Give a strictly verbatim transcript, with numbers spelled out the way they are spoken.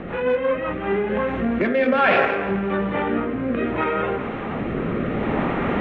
Give me a mic.